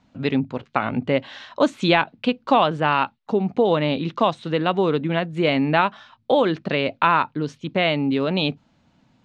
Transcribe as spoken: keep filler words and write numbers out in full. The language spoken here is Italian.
davvero importante, ossia che cosa compone il costo del lavoro di un'azienda oltre allo stipendio netto